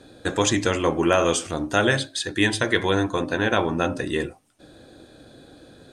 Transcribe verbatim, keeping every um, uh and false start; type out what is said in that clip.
Depósitos lobulados frontales se piensa que pueden contener abundante hielo.